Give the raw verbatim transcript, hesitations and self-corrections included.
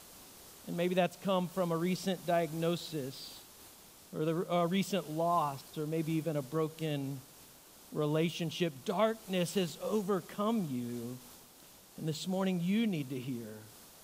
And maybe that's come from a recent diagnosis or the, a recent loss or maybe even a broken relationship. Darkness has overcome you. And this morning you need to hear